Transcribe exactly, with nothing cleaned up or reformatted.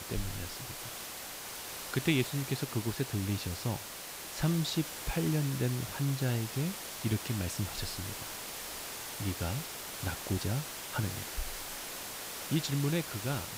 때문이었습니다. 그때 예수님께서 그곳에 들리셔서 삼십팔 년 된 환자에게 이렇게 말씀하셨습니다. 네가 낫고자 하느냐. 이 질문에 그가